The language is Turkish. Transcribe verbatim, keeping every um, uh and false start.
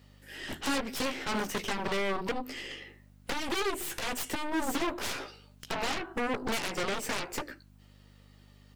Halbuki anlatırken bile yoruldum. Evdeyiz, kaçtığımız yok. Ama bu ne aceleyse artık.